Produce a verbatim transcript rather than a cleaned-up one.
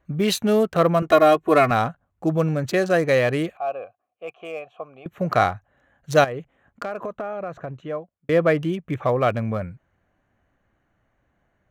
विष्णुधर्म'त्तारा पुराणआ गुबुन मोनसे जायगायारि आरो एखे समनि फुंखा जाय कारक'टा राजखान्थियाव बेबायदि बिफाव लादोंमोन।